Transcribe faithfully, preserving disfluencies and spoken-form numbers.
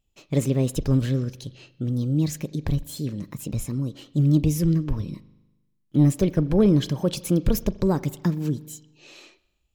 разливаясь теплом в желудке. Мне мерзко и противно от себя самой, и мне безумно больно. Настолько больно, что хочется не просто плакать, а выть.